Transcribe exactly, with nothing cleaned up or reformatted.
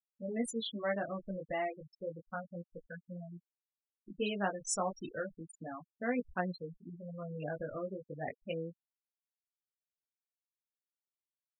When Missus Shimerda opened the bag and stirred the contents with her hands, it gave out a salty, earthy smell, very pungent even among the other odors of that cave.